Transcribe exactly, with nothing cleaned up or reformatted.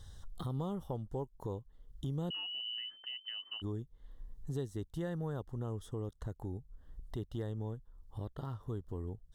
আমাৰ সম্পৰ্ক ইমান গৈ যে যেতিয়াই মই আপোনাৰ ওচৰত থাকোঁ তেতিয়াই মই হতাশ হৈ পৰোঁ।